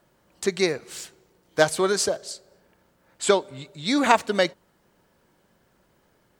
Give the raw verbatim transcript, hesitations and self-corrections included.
to give. That's what it says. So you have to make